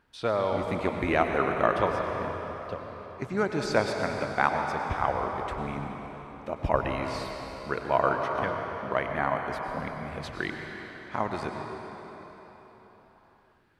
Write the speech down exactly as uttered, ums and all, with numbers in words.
So you think you'll be out there regardless? Totally. If you had to assess kind of the balance of power between the parties writ large um, yeah. right now at this point in history, how does it